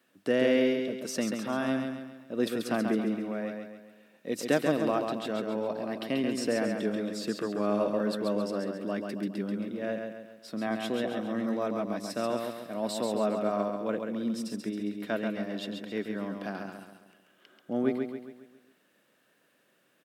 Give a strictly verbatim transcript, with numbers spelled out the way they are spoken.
day at the same time, at least for the time being anyway. It's definitely a lot to juggle, and I can't even say I'm doing it super well or as well as I'd like to be doing it yet. So naturally, I'm learning a lot about myself and also a lot about what it means to be cutting edge and pave your own path. One week...